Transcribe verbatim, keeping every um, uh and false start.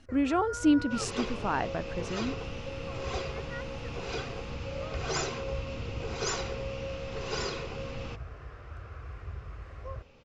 Roujon seemed to be stupefied by prison.